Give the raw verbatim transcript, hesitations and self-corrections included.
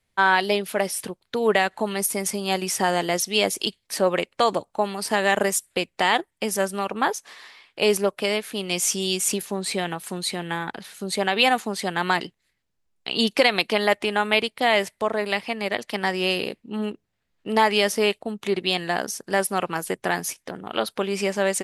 a la infraestructura, cómo estén señalizadas las vías y sobre todo cómo se haga respetar esas normas es lo que define si, si funciona, funciona, funciona bien o funciona mal. Y créeme que en Latinoamérica es por regla general que nadie, mm, nadie hace cumplir bien las, las normas de tránsito, ¿no? Los policías a veces